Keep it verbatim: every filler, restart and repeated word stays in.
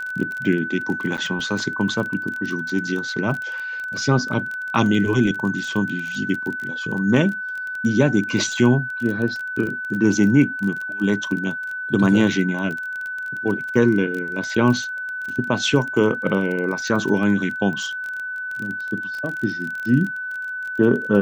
de, de, des populations. Ça, c'est comme ça plutôt que je voudrais dire cela. La science a amélioré les conditions de vie des populations, mais il y a des questions qui restent des énigmes pour l'être humain, de manière générale, pour lesquelles euh, la science, je ne suis pas sûr que euh, la science aura une réponse. Donc, c'est pour ça que je dis que euh,